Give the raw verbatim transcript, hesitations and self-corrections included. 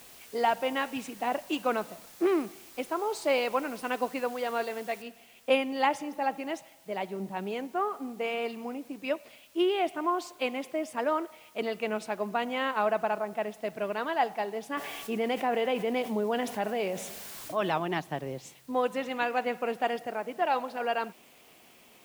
la pena visitar y conocer. Estamos, eh, bueno, nos han acogido muy amablemente aquí en las instalaciones del Ayuntamiento del municipio y estamos en este salón en el que nos acompaña ahora para arrancar este programa la alcaldesa Irene Cabrera. Irene, muy buenas tardes. Hola, buenas tardes. Muchísimas gracias por estar este ratito. Ahora vamos a hablar